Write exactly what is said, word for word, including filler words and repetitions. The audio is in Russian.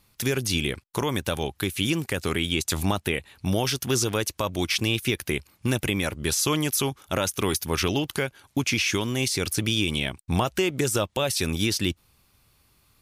твердили. Кроме того, кофеин, который есть в мате, может вызывать побочные эффекты, например, бессонницу, расстройство желудка, учащенное сердцебиение. Мате безопасен, если